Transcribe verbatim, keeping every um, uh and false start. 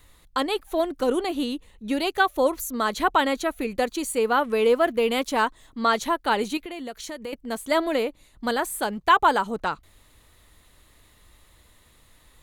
अनेक फोन करूनही eureka Forbes माझ्या पाण्याच्या फिल्टरची सेवा वेळेवर देण्याच्या माझ्या काळजीकडे लक्ष देत नसल्यामुळे मला संताप आला होता.